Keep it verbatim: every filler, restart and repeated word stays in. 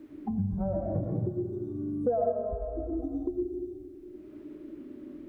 Alright, so